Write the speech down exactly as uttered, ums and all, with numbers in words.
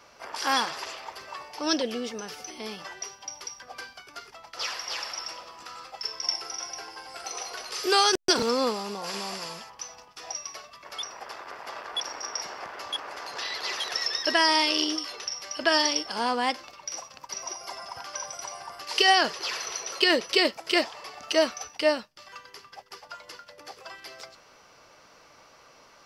Ah, I want to lose my fang. No, no, no, no, no, no. Bye-bye. Bye-bye. Oh, what? Go. Go, go, go, go, go.